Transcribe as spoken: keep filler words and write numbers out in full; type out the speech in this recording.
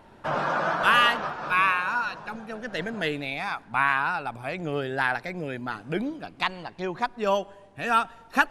Bà, bà trong trong cái tiệm bánh mì này á, bà là phải người là là cái người mà đứng là canh là kêu khách vô, hiểu không? Khách